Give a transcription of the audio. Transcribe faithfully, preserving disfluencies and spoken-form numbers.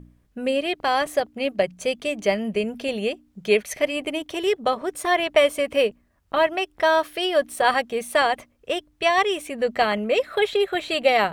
मेरे पास अपने बच्चे के जन्मदिन के लिए गिफ्ट्स खरीदने के लिए बहुत सारे पैसे थे और मैं काफी उत्साह के साथ एक प्यारी सी दुकान में खुशी खुशी गया।